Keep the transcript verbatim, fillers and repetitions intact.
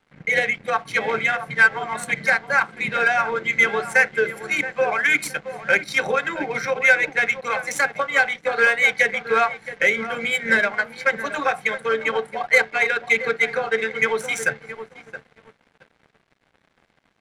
Et la victoire qui revient finalement dans ce Qatar Prix Dollar au numéro sept, Freeport Luxe, euh, qui renoue aujourd'hui avec la victoire. C'est sa première victoire de l'année et quelle victoire. Et il domine, alors on affiche pas une photographie entre le numéro trois Air Pilot qui est côté corde et le numéro six